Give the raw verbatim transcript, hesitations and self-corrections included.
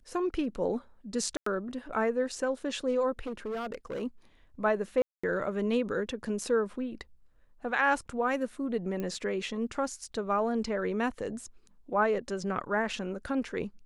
Some people, disturbed, either selfishly or patriotically, by the failure of a neighbor to conserve wheat, have asked why the Food Administration trusts to voluntary methods, why it does not ration the country.